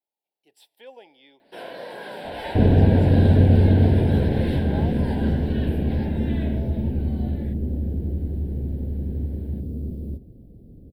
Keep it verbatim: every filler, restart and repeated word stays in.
It's filling you.